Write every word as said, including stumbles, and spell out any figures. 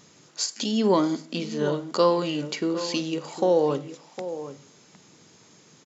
Steven is going to see Howl.